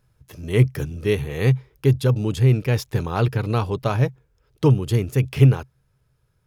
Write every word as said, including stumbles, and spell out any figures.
اتنے گندے ہیں کہ جب مجھے ان کا استعمال کرنا ہوتا ہے تو مجھے ان سے گھن آتی ہے۔